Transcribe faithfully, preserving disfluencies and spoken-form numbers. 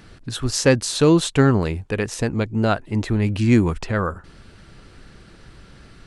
This was said so sternly that it sent McNutt into an ague of terror.